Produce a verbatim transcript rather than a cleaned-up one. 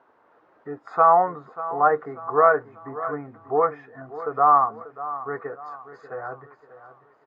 It sounds like a grudge between Bush and Saddam, Ricketts said.